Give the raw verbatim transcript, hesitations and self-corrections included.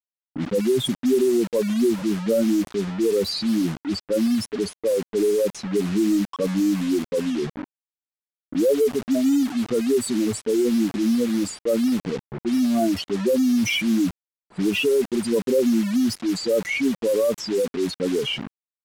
Никогда первого подъезда здания эф эс бэ России из канистры стал поливать содержимым входную дверь подъезда. Я в этот момент находился на расстоянии примерно ста метров, понимая, что данный мужчина совершает противоправные действия и сообщил по рации о происходящем.